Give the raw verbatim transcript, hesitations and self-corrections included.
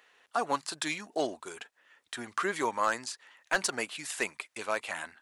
I want to do you all good, to improve your minds, and to make you think if I can.